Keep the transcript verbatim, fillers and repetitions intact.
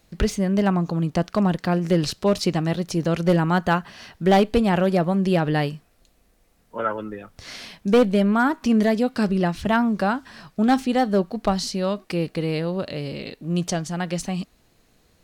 El president de la Mancomunitat Comarcal dels Ports i també regidor de la Mata, Blai Peñarroya. Bon dia, Blai. Hola, bon dia. Bé, demà tindrà lloc a Vilafranca una fira d'ocupació que creeu eh, mitjançant aquesta